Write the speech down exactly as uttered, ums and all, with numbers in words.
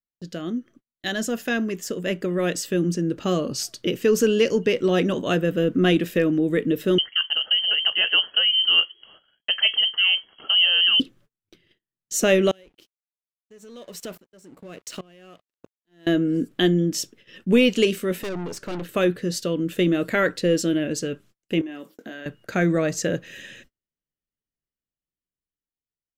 done. And as I've found with sort of Edgar Wright's films in the past, it feels a little bit like, not that I've ever made a film or written a film, so like there's a lot of stuff that doesn't quite tie up. Um, and weirdly, for a film that's kind of focused on female characters, I know as a female uh, co-writer,